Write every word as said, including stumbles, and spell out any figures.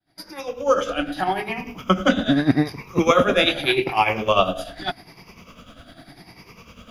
They're the worst, I'm telling you. Whoever they hate, I love.